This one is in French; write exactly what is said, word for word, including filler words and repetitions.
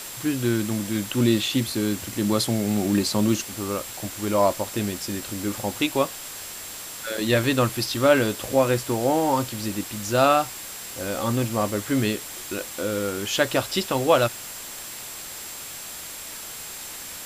plus de, donc, de tous les chips, euh, toutes les boissons ou les sandwichs qu'on pouvait, qu'on pouvait leur apporter, mais c'est des trucs de franc prix quoi. Il euh, y avait dans le festival euh, trois restaurants, un qui faisait des pizzas, euh, un autre je me rappelle plus, mais euh, chaque artiste en gros à la